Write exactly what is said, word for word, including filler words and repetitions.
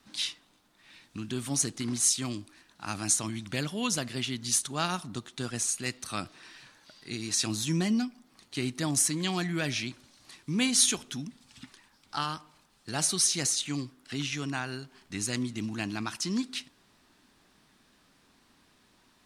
Nous devons cette émission à Vincent Huyghe-Belle-Rose, agrégé d'histoire, docteur ès lettres et sciences humaines, qui a été enseignant à l'U A G, mais surtout à l'association régionale des Amis des Moulins de la Martinique,